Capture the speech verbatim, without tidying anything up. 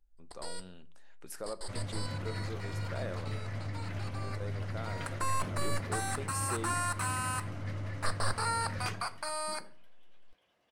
Então, por isso que ela pediu pra resolver isso pra ela. Mas aí, no caso, eu, eu pensei...